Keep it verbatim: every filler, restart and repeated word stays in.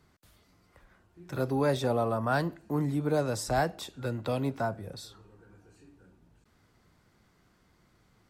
Tradueix a l'alemany un llibre d'assaigs d'Antoni Tàpies.